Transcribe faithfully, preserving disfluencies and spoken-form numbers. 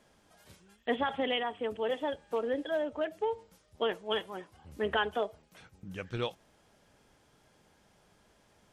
esa aceleración por esa, por dentro del cuerpo, bueno, bueno, bueno, me encantó. Ya, pero